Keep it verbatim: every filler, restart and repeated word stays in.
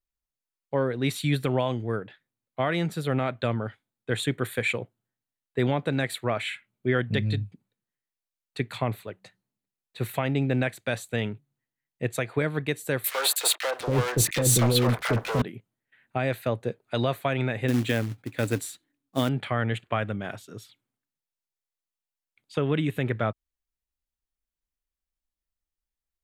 Or at least use the wrong word. Audiences are not dumber. They're superficial. They want the next rush. We are addicted mm-hmm. to conflict, to finding the next best thing. It's like whoever gets there first to spread the words gets some sort of credibility. I have felt it. I love finding that hidden gem because it's untarnished by the masses. So what do you think about